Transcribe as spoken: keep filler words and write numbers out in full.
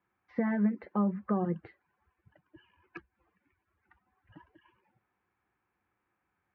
servant of God.